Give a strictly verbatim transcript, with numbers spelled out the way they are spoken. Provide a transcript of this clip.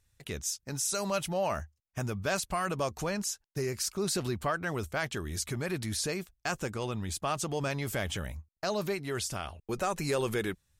jackets, and so much more. And the best part about Quince, they exclusively partner with factories committed to safe, ethical, and responsible manufacturing. Elevate your style without the elevated